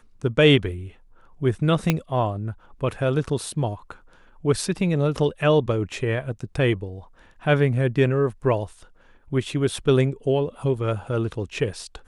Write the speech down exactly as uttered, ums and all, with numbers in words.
The baby, with nothing on but her little smock, was sitting in a little elbow chair at the table, having her dinner of broth, which she was spilling all over her little chest.